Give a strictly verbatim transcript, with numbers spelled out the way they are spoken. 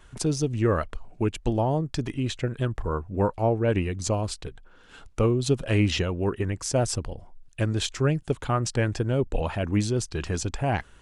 provinces of Europe, which belonged to the Eastern Emperor, were already exhausted. Those of Asia were inaccessible, and the strength of Constantinople had resisted his attack.